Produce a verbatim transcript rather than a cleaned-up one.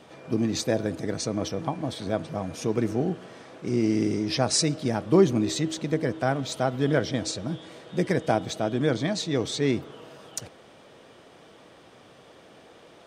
do Ministério da Integração Nacional, nós fizemos lá um sobrevoo e já sei que há dois municípios que decretaram estado de emergência, né? Decretado estado de emergência, e eu sei